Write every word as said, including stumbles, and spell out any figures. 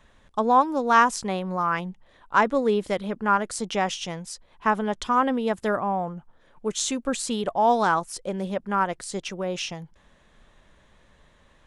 Along the last name line, I believe that hypnotic suggestions have an autonomy of their own, which supersede all else in the hypnotic situation.